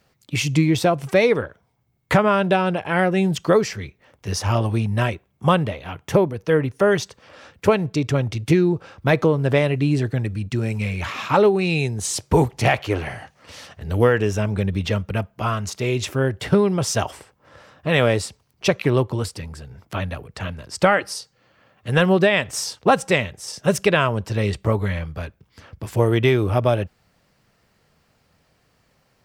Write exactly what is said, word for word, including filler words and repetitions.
you should do yourself a favor. Come on down to Arlene's Grocery this Halloween night, Monday, October thirty-first, twenty twenty-two. Michael and the Vanities are going to be doing a Halloween spooktacular. And the word is I'm going to be jumping up on stage for a tune myself. Anyways, check your local listings and find out what time that starts. And then we'll dance. Let's dance. Let's get on with today's program. But before we do, how about a